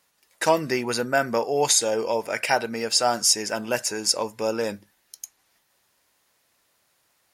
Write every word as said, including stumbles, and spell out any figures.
Conde was a member also of Academy of Sciences and Letters of Berlin.